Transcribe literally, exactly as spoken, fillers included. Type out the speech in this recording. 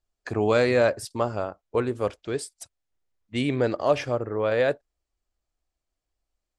رواية اسمها أوليفر تويست. دي من أشهر الروايات.